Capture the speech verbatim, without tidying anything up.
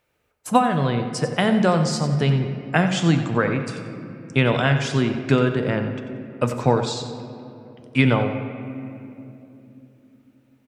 Finally, to end on something actually great, you know, actually good, and of course, you know,